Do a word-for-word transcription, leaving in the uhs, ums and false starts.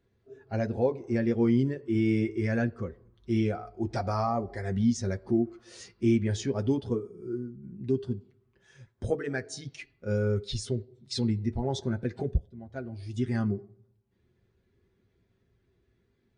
À la drogue et à l'héroïne et, et à l'alcool. Et au tabac, au cannabis, à la coke, et bien sûr à d'autres euh, d'autres problématiques euh, qui sont qui sont les dépendances qu'on appelle comportementales, dont je dirais un mot.